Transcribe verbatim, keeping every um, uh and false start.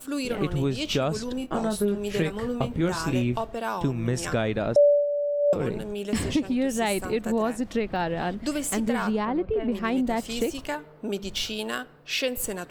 It was just another trick up your sleeve to misguide us. You're right, it was a trick, Aryan. And the reality behind that trick?